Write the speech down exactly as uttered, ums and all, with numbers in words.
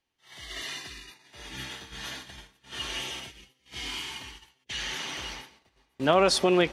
Notice when we